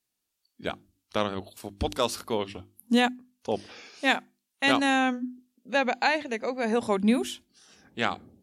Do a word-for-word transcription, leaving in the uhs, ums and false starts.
Ja, daarom heb ik voor podcast gekozen. Ja. Top. Ja, en ja. Uh, we hebben eigenlijk ook wel heel groot nieuws. Ja,